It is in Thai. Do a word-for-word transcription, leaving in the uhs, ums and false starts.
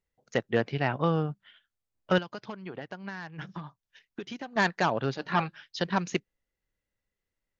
เจ็ดเดือนที่แล้วเออเออเราก็ทนอยู่ได้ตั้งนานเนาะคือที่ทำงานเก่าเธอฉันทำฉันทำสิบ